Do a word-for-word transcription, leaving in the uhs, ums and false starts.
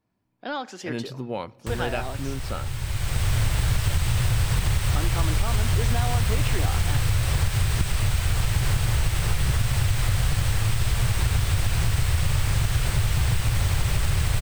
And Alex is here, and too. And into the warmth of the late afternoon sun. Uncommon Commons is now on Patreon.